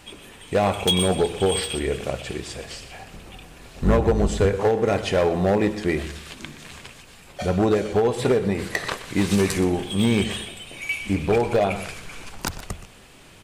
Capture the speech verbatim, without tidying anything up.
jako mnogo poštuje, braćo i sestre. Mnogo mu se obraća u molitvi da bude posrednik između njih i Boga